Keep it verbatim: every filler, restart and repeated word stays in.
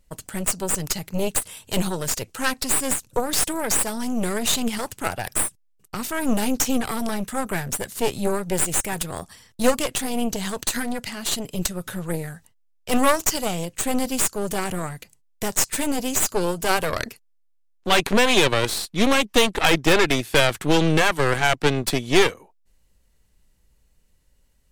health principles and techniques in holistic practices or stores selling nourishing health products. Offering nineteen online programs that fit your busy schedule, you'll get training to help turn your passion into a career. Enroll today at trinity school dot org. That's trinity school dot org. Like many of us, you might think identity theft will never happen to you.